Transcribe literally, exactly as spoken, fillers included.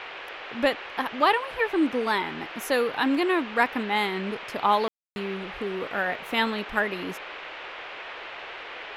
But uh, why don't we hear from Glenn? So I'm going to recommend to all of you who are at family parties